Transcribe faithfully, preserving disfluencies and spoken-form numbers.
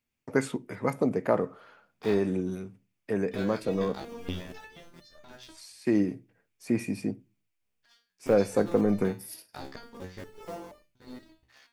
Es, es bastante caro el, el, el matcha, ¿no? Sí, sí, sí, sí. O sea, exactamente.